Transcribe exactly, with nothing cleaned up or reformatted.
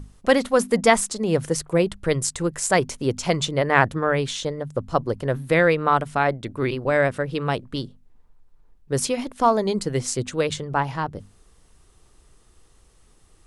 But it was the destiny of this great prince to excite the attention and admiration of the public in a very modified degree wherever he might be. Monsieur had fallen into this situation by habit.